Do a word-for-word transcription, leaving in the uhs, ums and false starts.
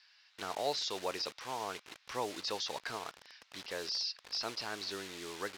Now also, what is a pro? Pro, it's also a con, because sometimes during your reg